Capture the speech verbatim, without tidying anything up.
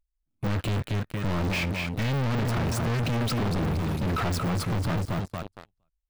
market, launch, and monetize their games globally across multiple platforms.